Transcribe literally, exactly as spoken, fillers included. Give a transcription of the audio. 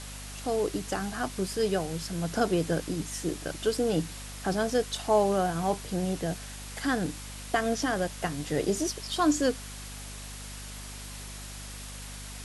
抽一张它不是有什么特别的意思的，就是你好像是抽了，然后凭你的看当下的感觉，也是算是